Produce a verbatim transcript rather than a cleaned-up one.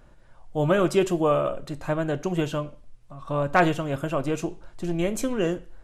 我没有接触过这台湾的中学生和大学生，也很少接触，就是年轻人